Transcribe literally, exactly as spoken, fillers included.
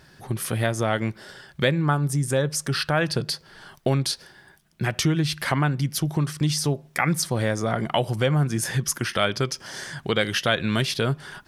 Vorhersagen, wenn man sie selbst gestaltet. Und natürlich kann man die Zukunft nicht so ganz vorhersagen, auch wenn man sie selbst gestaltet oder gestalten möchte.